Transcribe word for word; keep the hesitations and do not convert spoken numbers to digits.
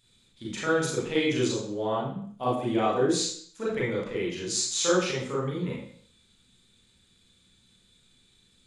He turns the pages of one, of the others, flipping the pages, searching for meaning.